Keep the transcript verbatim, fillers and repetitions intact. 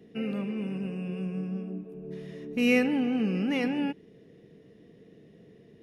N